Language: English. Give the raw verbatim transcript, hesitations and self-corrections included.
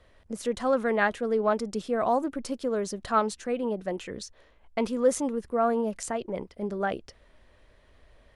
Mister Tulliver naturally wanted to hear all the particulars of Tom's trading adventures, and he listened with growing excitement and delight.